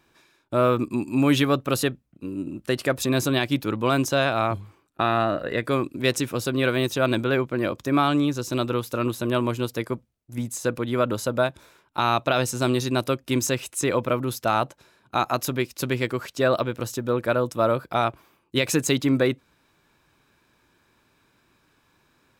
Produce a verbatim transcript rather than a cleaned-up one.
můj život prostě teďka přinesl nějaký turbulence a, a jako věci v osobní rovině třeba nebyly úplně optimální, zase na druhou stranu jsem měl možnost jako víc se podívat do sebe a právě se zaměřit na to, kým se chci opravdu stát a, a co bych, co bych jako chtěl, aby prostě byl Karel Tvaroch a jak se cítím být